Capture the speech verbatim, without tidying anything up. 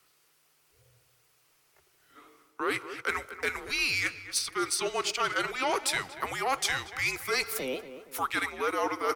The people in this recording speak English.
Right? And, and we spend so much time, and we ought to, and we ought to, being thankful for getting let out of that